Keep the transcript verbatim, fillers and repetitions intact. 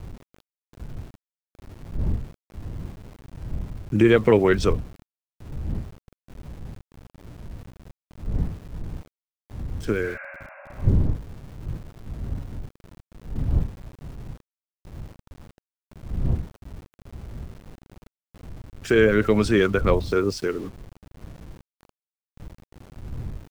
Diré por Wilson. Sí. Sí, el como siguiente house, eso es cierto.